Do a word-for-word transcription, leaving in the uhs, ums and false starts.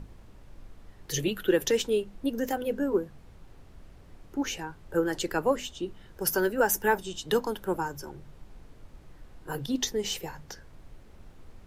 Drzwi, które wcześniej nigdy tam nie były. Pusia, pełna ciekawości, postanowiła sprawdzić, dokąd prowadzą. Magiczny świat.